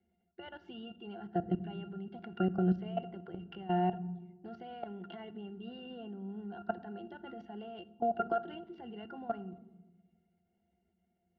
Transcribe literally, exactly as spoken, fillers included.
Pero sí, tiene bastantes playas bonitas que puedes conocer, te puedes quedar, no sé, en un Airbnb, en un apartamento que te sale, como por cuatro días te saldría como en